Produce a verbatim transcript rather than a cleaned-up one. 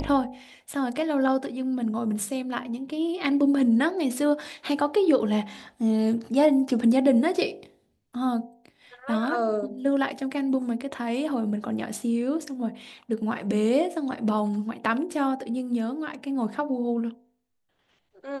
thôi. Xong rồi cái lâu lâu tự dưng mình ngồi mình xem lại những cái album hình đó, ngày xưa hay có cái vụ là ừ, gia đình chụp hình gia đình đó chị. Ờ, đó Ờ. lưu lại trong cái album, mà cái thấy hồi mình còn nhỏ xíu, xong rồi được ngoại bế, xong ngoại bồng, ngoại tắm cho, tự nhiên nhớ ngoại cái ngồi khóc hu hu luôn. Ừ.